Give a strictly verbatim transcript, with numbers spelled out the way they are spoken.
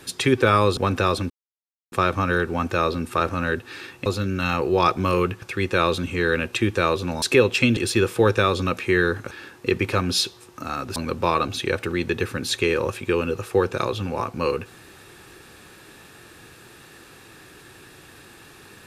It's two thousand, one thousand five hundred, one thousand five hundred, one thousand uh, watt mode, three thousand here, and a two thousand along. Scale change, you see the four thousand up here, it becomes uh, along the bottom, so you have to read the different scale if you go into the four thousand watt mode.